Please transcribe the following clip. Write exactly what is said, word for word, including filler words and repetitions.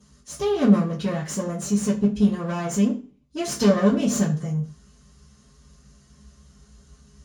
"Stay a moment, your Excellency," said Peppino, rising. "You still owe me something."